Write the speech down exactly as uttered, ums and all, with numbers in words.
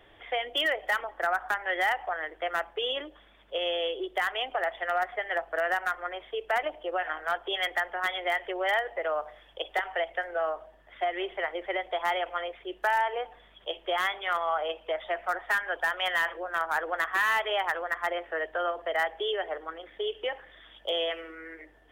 En ese sentido estamos trabajando ya con el tema P I L eh, y también con la renovación de los programas municipales que, bueno, no tienen tantos años de antigüedad, pero están prestando servicio en las diferentes áreas municipales. Este año este, reforzando también algunos, algunas áreas, algunas áreas sobre todo operativas del municipio. Eh,